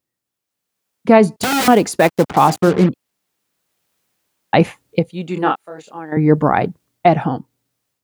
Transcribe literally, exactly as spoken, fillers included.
Guys, do not expect to prosper in life if you do not first honor your bride at home.